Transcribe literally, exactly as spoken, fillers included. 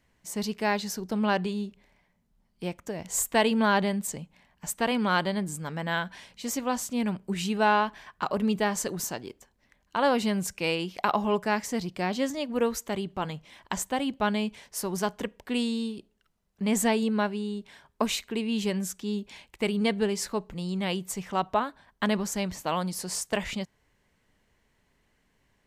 se říká, že jsou to mladí, jak to je, starý mládenci. A starý mládenec znamená, že si vlastně jenom užívá a odmítá se usadit. Ale o ženských a o holkách se říká, že z nich budou starý pany. A starý pany jsou zatrpklí, nezajímavý, ošklivý ženský, který nebyli schopní najít si chlapa, anebo se jim stalo něco strašně.